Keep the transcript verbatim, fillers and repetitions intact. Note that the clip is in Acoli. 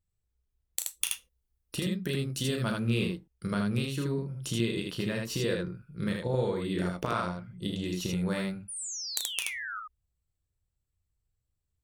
Tyen piny tye ma ngec ma ngico tye i kine acel me o i apar i dyeceng weng.